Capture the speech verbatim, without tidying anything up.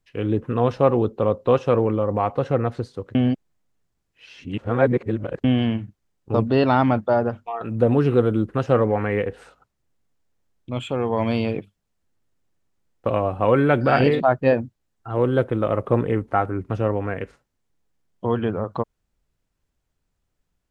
ال اتناشر وال تلتاشر وال اربعتاشر نفس السكن. مم. يبقى مالك الباقي. مم. طب ايه العمل بقى ده؟ ده مش غير ال اتناشر اربعمية اف. اتناشر اربعمية. فهقول لك بقى ايه. هيدفع كام؟ هقول لك الارقام ايه بتاعت ال اتناشر اربعمية اف. قول لي الارقام.